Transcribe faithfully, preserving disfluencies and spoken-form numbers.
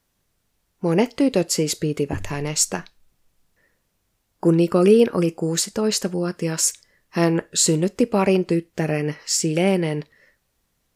Monet tytöt siis pitivät hänestä. Kun Nicoliin oli kuusitoistavuotias, hän synnytti parin tyttären Silenen